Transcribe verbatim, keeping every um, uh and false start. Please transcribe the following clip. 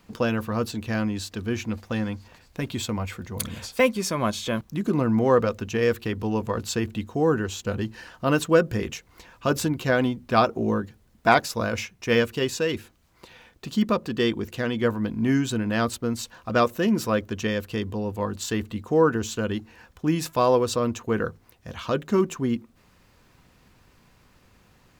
planner for Hudson County's Division of Planning. Thank you so much for joining us. Thank you so much, Jim. You can learn more about the J F K Boulevard Safety Corridor Study on its webpage, hudsoncounty.org backslash JFK Safe. To keep up to date with county government news and announcements about things like the J F K Boulevard Safety Corridor Study, please follow us on Twitter at HUDCOTweet.